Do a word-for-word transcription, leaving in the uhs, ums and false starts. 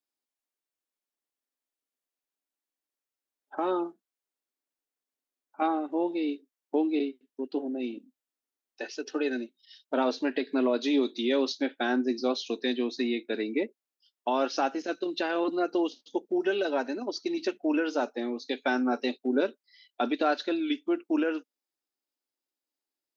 हाँ, हाँ, होंगे ही, होंगे ही, वो तो होना ही है। ऐसे थोड़ी ना नहीं। पर हाँ, उसमें टेक्नोलॉजी होती है, उसमें फैंस एग्जॉस्ट होते हैं जो उसे ये करेंगे। और साथ ही साथ तुम चाहो ना तो उसको कूलर लगा देना, उसके नीचे कूलर्स आते हैं, उसके फैन आते हैं कूलर। अभी तो आजकल लिक्विड कूलर